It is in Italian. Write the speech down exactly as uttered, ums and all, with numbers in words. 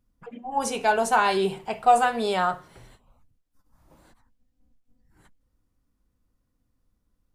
Di musica, lo sai, è cosa mia.